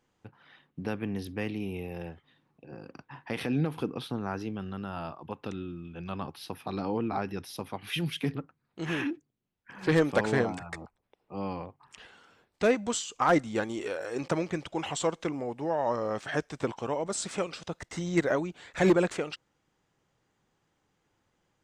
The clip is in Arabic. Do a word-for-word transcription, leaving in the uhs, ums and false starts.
ده بالنسبة لي آه، آه، هيخليني افقد اصلا العزيمة ان انا ابطل ان انا اتصفح، لا اقول عادي اتصفح مفيش مشكلة. مهم. فهمتك فهو فهمتك. اه. طيب بص عادي يعني، آه، انت ممكن تكون حصرت الموضوع آه، في حتة القراءة، بس في أنشطة كتير قوي، خلي بالك في أنشطة